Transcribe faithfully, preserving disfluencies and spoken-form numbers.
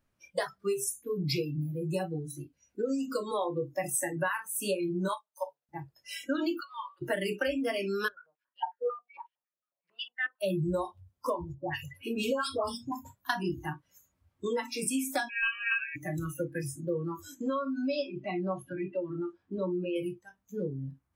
da questo genere di abusi. L'unico modo per salvarsi è il no contact. L'unico modo per riprendere in mano la propria vita è il no contact. Il no contact a vita. Un narcisista non merita il nostro perdono, non merita il nostro ritorno, non merita nulla.